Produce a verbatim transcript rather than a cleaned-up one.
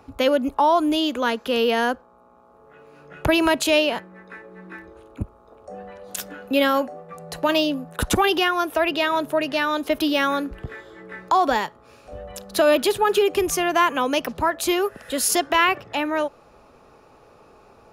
they would all need like a, uh, pretty much a, you know, twenty, twenty gallon, thirty gallon, forty gallon, fifty gallon, all that. So I just want you to consider that, and I'll make a part two. Just sit back and relax.